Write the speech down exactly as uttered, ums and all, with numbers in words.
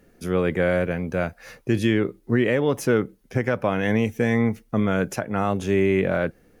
It's really good. And uh, did you, were you able to pick up on anything from a technology uh,